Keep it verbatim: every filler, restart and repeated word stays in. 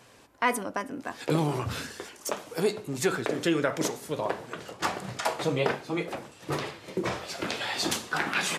爱怎么办怎么办。不不不，哎，你这可真真有点不守妇道了，我跟你说。小米，小米，哎，干嘛去？